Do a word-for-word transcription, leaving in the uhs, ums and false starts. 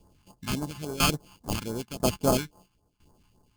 Vamos a saludar a Rebeca Pascual,